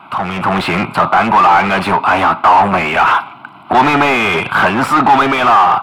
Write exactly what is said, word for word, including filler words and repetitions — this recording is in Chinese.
同名同姓，找单过来，我就哎呀倒霉呀、啊！郭妹妹，恨死郭妹妹了！